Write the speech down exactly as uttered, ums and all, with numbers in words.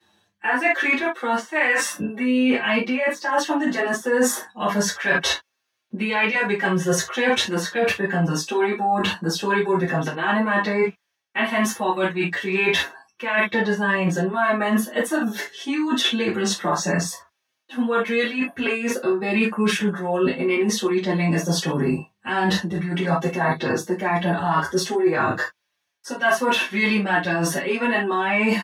As a creative process, the idea starts from the genesis of a script. The idea becomes the script, the script becomes a storyboard, the storyboard becomes an animatic, and henceforward we create character designs, environments. It's a huge laborious process. What really plays a very crucial role in any storytelling is the story and the beauty of the characters, the character arc, the story arc. So that's what really matters. Even in my